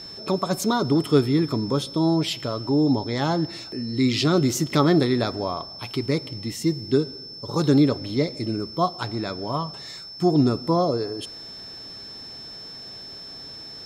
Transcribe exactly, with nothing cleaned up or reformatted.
Comparativement à d'autres villes comme Boston, Chicago, Montréal, les gens décident quand même d'aller la voir. À Québec, ils décident de redonner leur billet et de ne pas aller la voir pour ne pas... Euh,